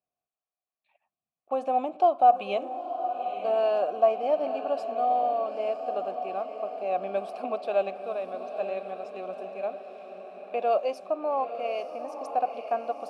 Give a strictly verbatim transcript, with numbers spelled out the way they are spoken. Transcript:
Pues de momento va bien. Eh, la idea del libro es no leértelo del tirón, porque a mí me gusta mucho la lectura y me gusta leerme los libros del tirón, pero es como que tienes que estar aplicando